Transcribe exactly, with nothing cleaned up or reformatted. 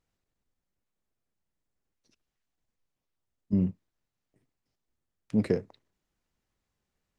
Hmm. Ok.